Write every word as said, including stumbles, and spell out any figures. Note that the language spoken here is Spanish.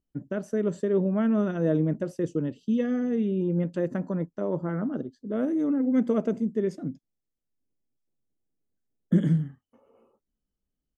alimentarse de los seres humanos, de alimentarse de su energía y mientras están conectados a la Matrix. La verdad que es un argumento bastante interesante.